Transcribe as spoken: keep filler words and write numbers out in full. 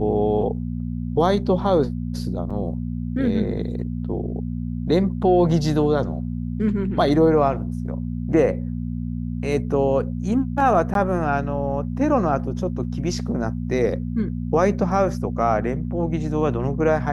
ホワイトハウスだの、うんうん、えっと、連邦議事堂だの、まあいろいろあるんですよ。で、えっと、今は多分あの、テロの後ちょっと厳しくなって、うん、ホワイトハウスとか連邦議事堂はどのくらい入